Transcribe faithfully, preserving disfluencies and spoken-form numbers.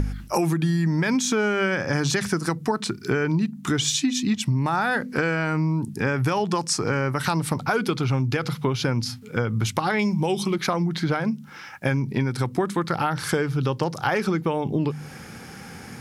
Over die mensen zegt het rapport uh, niet precies iets, maar uh, uh, wel dat uh, we gaan ervan uit dat er zo'n dertig procent uh, besparing mogelijk zou moeten zijn. En in het rapport wordt er aangegeven dat dat eigenlijk wel een onder...